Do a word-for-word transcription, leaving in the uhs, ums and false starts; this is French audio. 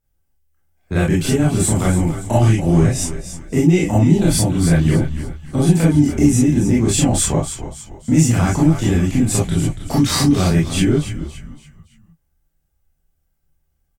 L'abbé Pierre, de son vrai nom Henri Grouès, est né en mille neuf cent douze à Lyon, dans une famille aisée de négociants en soie. Mais il raconte qu'il a vécu une sorte de coup de foudre avec Dieu